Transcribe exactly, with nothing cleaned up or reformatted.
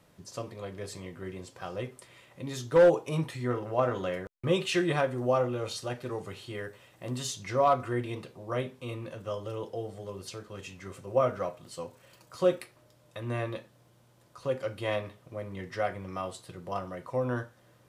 It's something like this in your gradients palette. And just go into your water layer. Make sure you have your water layer selected over here and just draw a gradient right in the little oval or the circle that you drew for the water droplet. So click and then click again when you're dragging the mouse to the bottom right corner.